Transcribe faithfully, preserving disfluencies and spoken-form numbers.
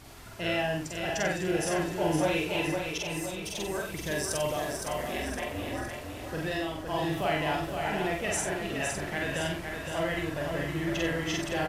And I tried to do it its own, own way, and way, and way to work because it's all about it's all about. But then I'll, I'll find out. I mean, I guess I think that's kind of done already with like the new generation job.